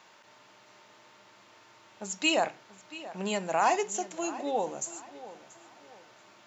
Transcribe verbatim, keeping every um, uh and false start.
сбер мне нравится твой голос